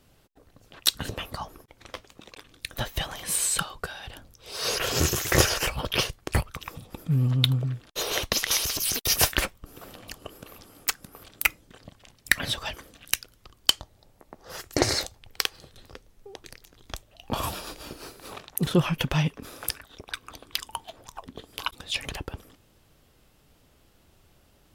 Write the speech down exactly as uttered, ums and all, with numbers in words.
This mango. The filling is so good. Mm. It's so good. Oh, it's so hard to bite. Let's drink it up.